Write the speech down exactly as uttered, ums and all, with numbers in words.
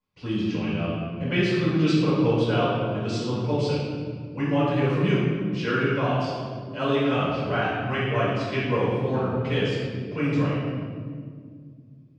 Please join up. And basically, we just put a post out, and this is what the post said. We want to hear from you. Share your thoughts. L A Cubs, Rat, Great Whites, Skid Row, Florida, Kiss, Queensryche.